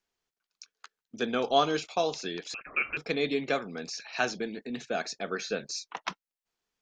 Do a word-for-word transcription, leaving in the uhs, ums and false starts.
The no-honours policy of Canadian governments has been in effect ever since.